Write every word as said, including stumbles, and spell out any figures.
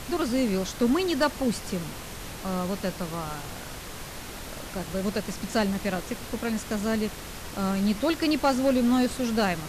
Дура заявил, что мы не допустим э, вот этого, как бы, вот этой специальной операции, как вы правильно сказали, э, не только не позволим, но и осуждаем.